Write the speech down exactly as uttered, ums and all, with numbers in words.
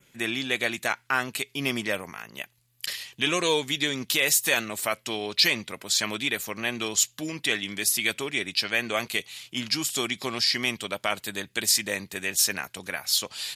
dell'illegalità anche in Emilia-Romagna. Le loro videoinchieste hanno fatto centro, possiamo dire, fornendo spunti agli investigatori e ricevendo anche il giusto riconoscimento da parte del Presidente del Senato Grasso.